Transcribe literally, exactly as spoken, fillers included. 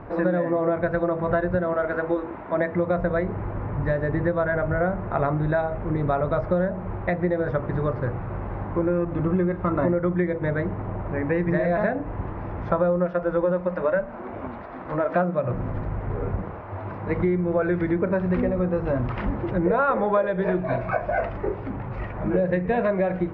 ওনার কাছে কোনো প্রতারিত না, ওনার কাছে অনেক লোক আছে ভাই, যা যা দিতে পারেন আপনারা। আলহামদুলিল্লাহ উনি ভালো কাজ করে, একদিনের মধ্যে সব কিছু করছে, কোনো ডুপ্লিকেট ফান্ড নাই, কোনো ডুপ্লিকেট নেই ভাই। যাই আসেন সবাই ওনার সাথে যোগাযোগ করতে পারেন, ওনার কাজ ভালো। কি মোবাইলে ভিডিও করতেছে দেখে না করতেছেন? না মোবাইলে ভিডিও কি আমরা সেটা আছেন আর কি।